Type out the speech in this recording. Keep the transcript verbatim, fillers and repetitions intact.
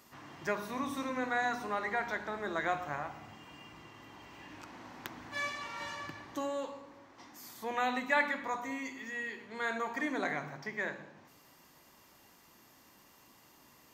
जब शुरू शुरू में मैं सोनालिका ट्रैक्टर में लगा था तो सोनालिका के प्रति मैं नौकरी में लगा था, ठीक है।